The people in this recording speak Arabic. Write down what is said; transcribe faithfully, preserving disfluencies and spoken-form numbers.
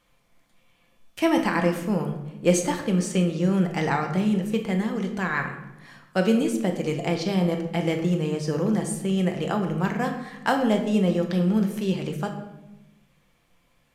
كما تعرفون يستخدم الصينيون العودين في تناول الطعام، وبالنسبة للأجانب الذين يزورون الصين لأول مرة أو الذين يقيمون فيها لفترة